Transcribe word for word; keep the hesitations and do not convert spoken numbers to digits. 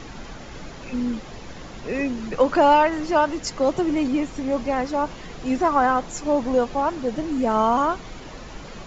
O kadar şu anda çikolata bile yiyesim yok yani şu an insan hayatı sorguluyor falan dedim ya.